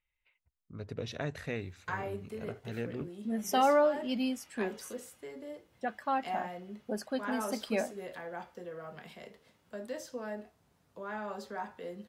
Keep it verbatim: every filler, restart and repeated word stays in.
ما تبقاش قاعد خايف I يعني did it حاليا differently. With Zoro Iri's troops, I twisted it, Jakarta was quickly while I was secured. It, I wrapped it around my head. But this one, while I was wrapping,